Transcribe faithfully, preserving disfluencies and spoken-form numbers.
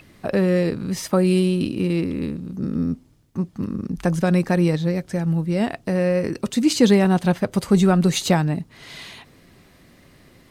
w swojej tak zwanej karierze, jak to ja mówię. Oczywiście, że ja natrafia, podchodziłam do ściany.